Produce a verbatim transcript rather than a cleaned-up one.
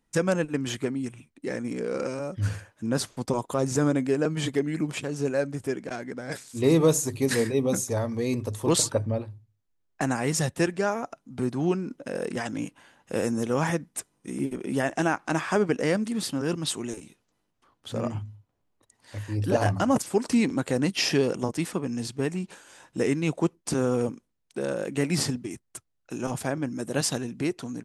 الزمن اللي مش جميل يعني آه، مم. الناس متوقعة الزمن الجاي، لا مش جميل ومش عايز الأيام دي ترجع يا جدعان. ليه بس كده؟ ليه بس يا عم؟ ايه انت طفولتك بص، كانت مالها؟ أنا عايزها ترجع بدون آه، يعني آه، إن الواحد ي- يعني أنا أنا حابب الأيام دي بس من غير مسؤولية بصراحة. امم. اكيد لا فاهمك. أنا طفولتي ما كانتش لطيفة بالنسبة لي، لأني كنت آه، آه، جليس البيت، اللي هو فاهم، المدرسة للبيت ومن